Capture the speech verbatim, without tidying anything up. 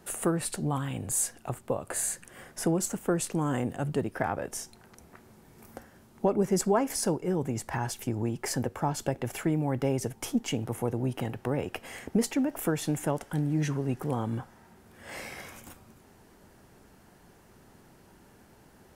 first lines of books. So what's the first line of Dutty Kravitz? What with his wife so ill these past few weeks and the prospect of three more days of teaching before the weekend break, Mister Macpherson felt unusually glum.